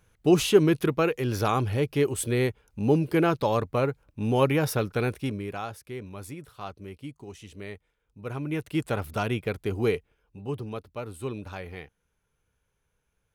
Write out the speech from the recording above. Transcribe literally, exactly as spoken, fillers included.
پشیامتر پر الزام ہے کہ اس نے ممکنہ طور پر موریہ سلطنت کی میراث کے مزید خاتمے کی کوشش میں برہمنیت کی طرفداری کرتے ہوئے بدھ مت پر ظلم ڈھائے ہیں۔